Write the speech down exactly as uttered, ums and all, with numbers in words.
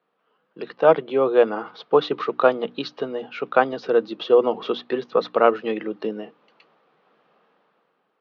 Ліктар Діогена – спосіб шукання істини, шукання серед зіпсованого суспільства справжньої людини.